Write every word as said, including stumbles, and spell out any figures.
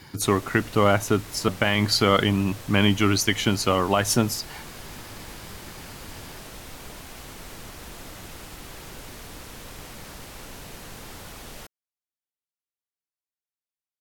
or crypto assets banks uh, in many jurisdictions are licensed.